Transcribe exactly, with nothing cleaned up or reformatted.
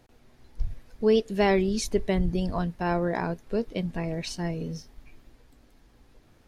Weight varies depending on power output and tire size.